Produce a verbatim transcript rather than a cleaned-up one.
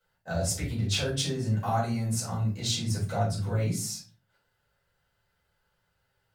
uh, speaking to churches and audience on issues of God's grace.